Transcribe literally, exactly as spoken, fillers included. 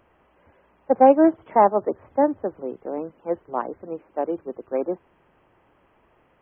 Pythagoras traveled extensively during his life, and he studied with the greatest